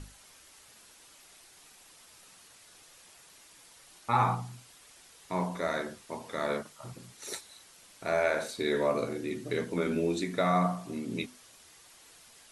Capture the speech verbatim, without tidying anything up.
Ah, ok, ok, ok. Eh sì, guarda, ti dico, io come musica mi